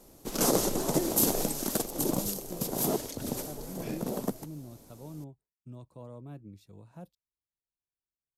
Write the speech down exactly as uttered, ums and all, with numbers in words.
ناتوان و ناکارآمد میشه و هر